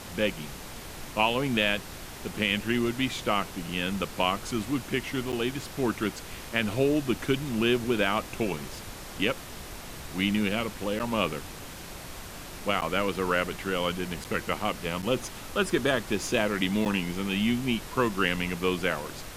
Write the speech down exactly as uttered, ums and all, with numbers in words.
begging. Following that, the pantry would be stocked again, the boxes would picture the latest portraits, and hold the couldn't live without toys. Yep, we knew how to play our mother. Wow, that was a rabbit trail I didn't expect to hop down. Let's let's get back to Saturday mornings and the unique programming of those hours.